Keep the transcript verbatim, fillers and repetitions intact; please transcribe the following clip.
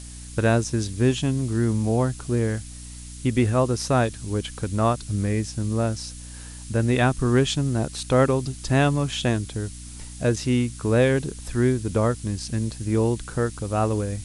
But as his vision grew more clear, he beheld a sight which could not amaze him less than the apparition that startled Tam O'Shanter as he glared through the darkness into the old kirk of Alloway.